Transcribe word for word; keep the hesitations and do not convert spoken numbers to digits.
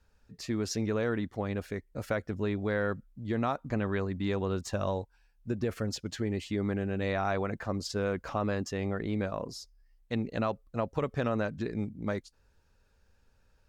to a singularity point effect- effectively where you're not going to really be able to tell the difference between a human and an A I when it comes to commenting or emails. And and I'll and I'll put a pin on that in my